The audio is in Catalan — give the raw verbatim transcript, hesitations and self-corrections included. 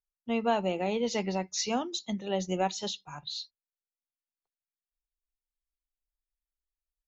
No hi va haver gaires exaccions entre les diverses parts.